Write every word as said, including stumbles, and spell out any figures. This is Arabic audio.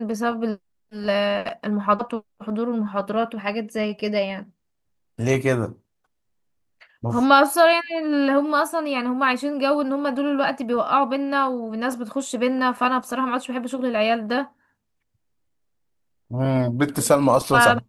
بسبب ال- المحاضرات وحضور المحاضرات وحاجات زي كده يعني. ليه كده؟ مف... هم اصلا يعني اللي هم اصلا يعني هم عايشين جو ان هم دول الوقت بيوقعوا بينا والناس بتخش بينا، فانا بصراحة ما عادش بحب شغل العيال ده. مم، بنت سلمى اصلا ف... صح.